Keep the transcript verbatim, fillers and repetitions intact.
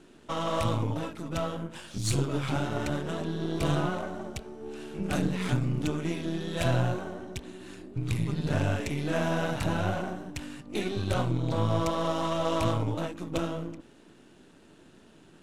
Allahu Akbar, Subhanallah, Alhamdulillah, La ilaha illallah, Allahu Akbar.